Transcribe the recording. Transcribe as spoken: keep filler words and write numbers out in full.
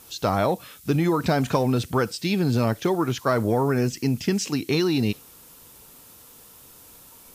style. The New York Times columnist Bret Stephens in October described Warren as intensely alienating.